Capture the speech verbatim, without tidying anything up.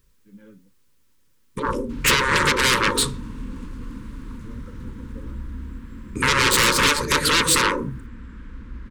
Primero yo. No, no, no, no, no, no, no, no, no,